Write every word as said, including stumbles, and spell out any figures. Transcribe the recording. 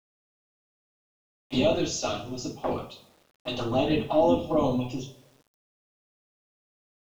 The other son was a poet, and delighted all of Rome with his